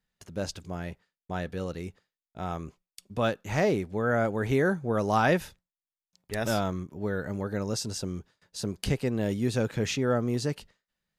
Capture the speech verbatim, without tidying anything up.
to the best of my my ability. Um, but hey, we're uh, we're here, we're alive. Yes. Um, we're and we're gonna listen to some some kicking uh, Yuzo Koshiro music.